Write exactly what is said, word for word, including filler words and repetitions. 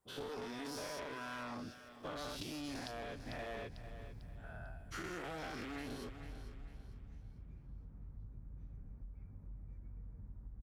He lay around, but he had had